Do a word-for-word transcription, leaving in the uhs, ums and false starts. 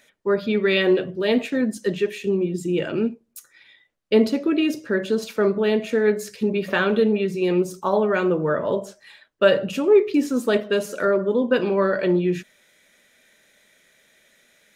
where he ran Blanchard's Egyptian Museum. Antiquities purchased from Blanchard's can be found in museums all around the world, but jewelry pieces like this are a little bit more unusual.